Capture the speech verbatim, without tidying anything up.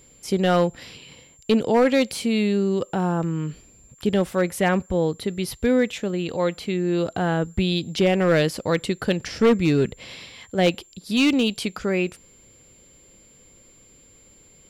You know, in order to, um, you know, for example, to be spiritually or to uh, be generous or to contribute, like you need to create